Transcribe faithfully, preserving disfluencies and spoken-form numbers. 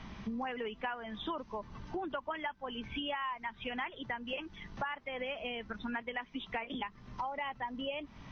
inmueble ubicado en Surco, junto con la Policía Nacional y también parte de eh, personal de la Fiscalía. Ahora también